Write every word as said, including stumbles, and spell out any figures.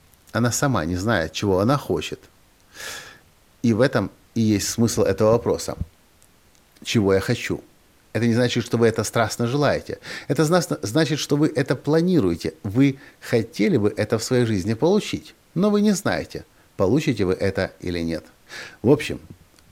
Она сама не знает, чего она хочет. И в этом и есть смысл этого вопроса. Чего я хочу? Это не значит, что вы это страстно желаете. Это значит, что вы это планируете. Вы хотели бы это в своей жизни получить, но вы не знаете, получите вы это или нет. В общем,